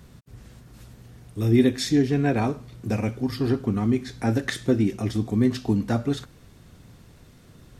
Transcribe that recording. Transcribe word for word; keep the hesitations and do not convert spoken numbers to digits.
La Direcció General de Recursos Econòmics ha d'expedir els documents comptables